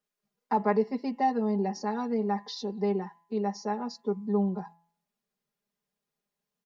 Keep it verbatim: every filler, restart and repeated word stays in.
Aparece citado en la saga de Laxdœla y las sagas Sturlunga.